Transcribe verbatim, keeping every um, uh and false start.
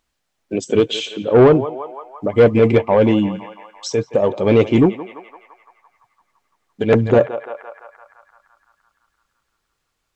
الاسترتش الاول، بعد كده بنجري حوالي ستة او تمانية كيلو. بنبدا